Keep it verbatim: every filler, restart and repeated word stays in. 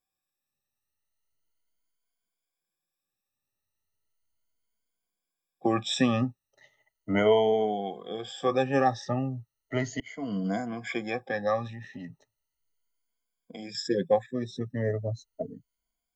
Curto sim. Meu, eu sou da geração PlayStation um, né? Não cheguei a pegar os de fita. E você, qual foi o seu primeiro console?